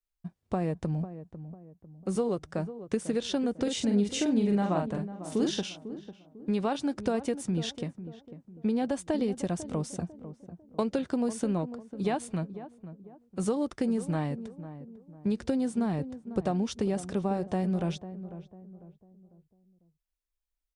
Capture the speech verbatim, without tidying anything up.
Поэтому, Золотко, ты совершенно точно ни в чем не виновата, слышишь? Неважно, кто отец Мишки. Меня достали эти расспросы. Он только мой сынок, ясно? Золотко не знает. Никто не знает, потому что я скрываю тайну рождения.